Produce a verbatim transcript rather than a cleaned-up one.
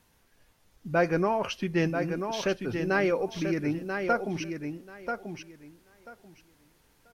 By genôch studinten set de nije oplieding takomst.